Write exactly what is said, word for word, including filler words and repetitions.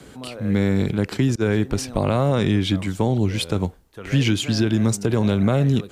Mais la crise est passée par là et j'ai dû vendre juste avant. Puis je suis allé m'installer en Allemagne